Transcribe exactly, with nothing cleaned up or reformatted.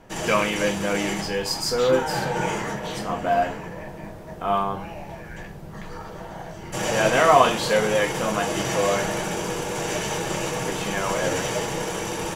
don't even know you exist, so it's, it's not bad. Um, yeah, they're all just over there killing my decoy. Which, you know, whatever.